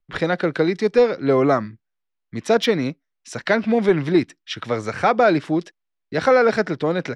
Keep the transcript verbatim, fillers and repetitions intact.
מבחינה כלכלית יותר לעולם. מצד שני, שחקן כמו ון וליט, שכבר זכה באליפות, יכל ללכת לטוענת